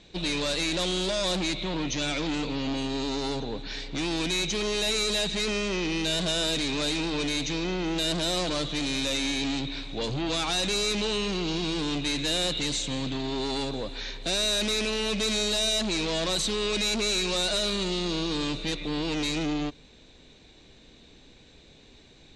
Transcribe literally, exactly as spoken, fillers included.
وإلى الله ترجع الأمور يولج الليل في النهار ويولج النهار في الليل وهو عليم بذات الصدور آمنوا بالله ورسوله وأنفقوا مما